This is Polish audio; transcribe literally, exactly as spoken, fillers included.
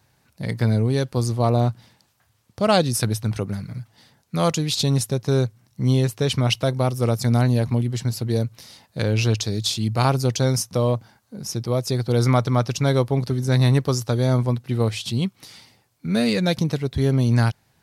generuje, pozwala poradzić sobie z tym problemem. No oczywiście niestety nie jesteśmy aż tak bardzo racjonalni, jak moglibyśmy sobie życzyć i bardzo często sytuacje, które z matematycznego punktu widzenia nie pozostawiają wątpliwości, my jednak interpretujemy inaczej.